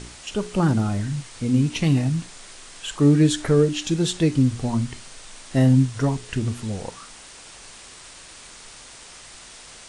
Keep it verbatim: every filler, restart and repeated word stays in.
just a flat iron in each hand, screwed his courage to the sticking point, and dropped to the floor.